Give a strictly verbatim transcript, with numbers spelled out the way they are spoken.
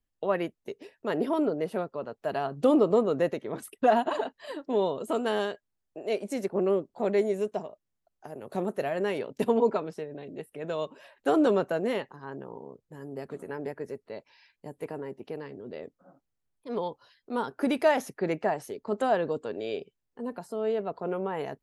終わりって、まあ、日本のね小学校だったらどんどんどんどん出てきますからもうそんな、ね、いちいちこのこれにずっとあの構ってられないよって思うかもしれないんですけど、どんどんまたねあの何百字何百字ってやっていかないといけないので、でもまあ繰り返し繰り返しことあるごとになんかそういえばこの前やっ